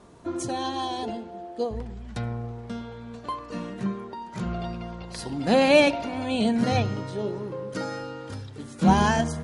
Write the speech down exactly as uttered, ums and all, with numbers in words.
Time ago, so make me an angel that flies